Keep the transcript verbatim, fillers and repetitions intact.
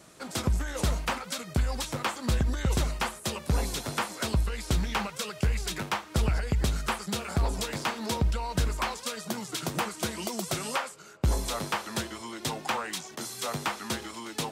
Into the field, when I did a deal with shots and made meals. This is celebration, this is elevation. Me and my delegation got hella hating. This is not a house regime, road dog, and it's all strange music. When it's straight losing, unless this time they made the hood go crazy. This time they made the hood go